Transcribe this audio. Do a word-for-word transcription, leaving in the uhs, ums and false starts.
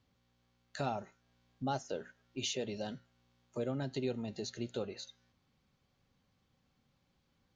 Carr, Mather y Sheridan fueron anteriormente escritores.